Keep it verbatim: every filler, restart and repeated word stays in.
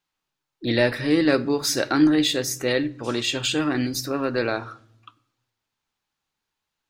Il a créé la bourse André Chastel pour les chercheurs en histoire de l'art.